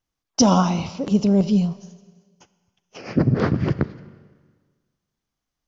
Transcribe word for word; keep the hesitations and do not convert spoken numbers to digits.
die for either of you.